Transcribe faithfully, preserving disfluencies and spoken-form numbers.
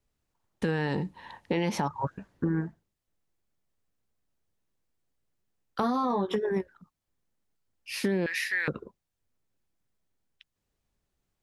对，有点小头，嗯，哦，我觉得那个是是，